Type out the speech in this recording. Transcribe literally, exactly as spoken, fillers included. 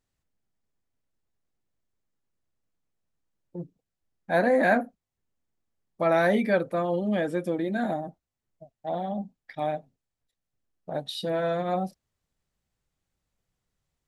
अरे यार, पढ़ाई करता हूँ ऐसे थोड़ी ना। हाँ। खा। अच्छा।